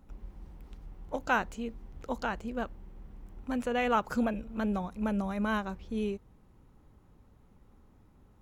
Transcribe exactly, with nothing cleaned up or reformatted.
โอกาสที่โอกาสที่แบบมันจะได้รับคือมันมันน้อยมันน้อยมากอะพี่